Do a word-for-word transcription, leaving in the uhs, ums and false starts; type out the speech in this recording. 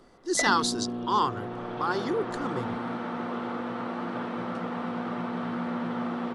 This house is honored by your coming.